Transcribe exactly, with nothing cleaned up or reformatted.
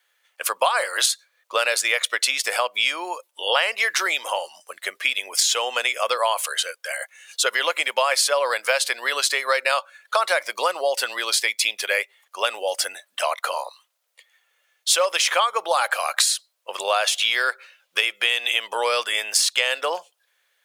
And for buyers, Glenn has the expertise to help you land your dream home when competing with so many other offers out there. So if you're looking to buy, sell, or invest in real estate right now, contact the Glenn Walton Real Estate Team today, glenn walton dot com. So the Chicago Blackhawks, over the last year, they've been embroiled in scandal,